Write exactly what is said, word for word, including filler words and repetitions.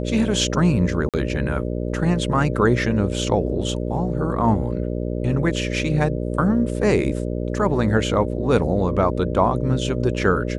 She had a strange religion of transmigration of souls all her own, in which she had firm faith, troubling herself little about the dogmas of the church.